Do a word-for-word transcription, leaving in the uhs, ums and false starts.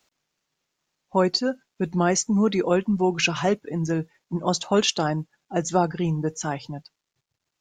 Heute wird meist nur die Oldenburgische Halbinsel in Ostholstein als Wagrien bezeichnet.